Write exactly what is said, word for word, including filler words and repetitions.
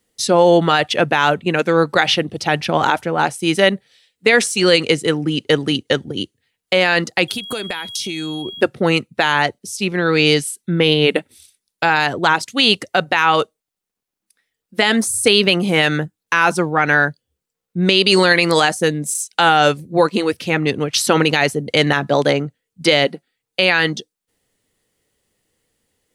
so much about, you know, the regression potential after last season. Their ceiling is elite, elite, elite. And I keep going back to the point that Steven Ruiz made uh, last week about them saving him as a runner, maybe learning the lessons of working with Cam Newton, which so many guys in, in that building did. And